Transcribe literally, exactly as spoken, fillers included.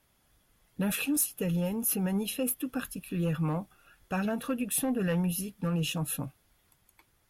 L'influence italienne se manifeste tout particulièrement par l'introduction de la musique dans les chansons.